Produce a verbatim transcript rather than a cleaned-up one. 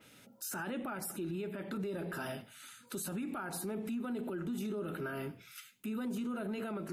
सारे पार्ट्स के लिए फैक्टर दे रखा है, तो सभी पार्ट्स में P one equal to zero रखना है। पी वन जीरो रखने का मतलब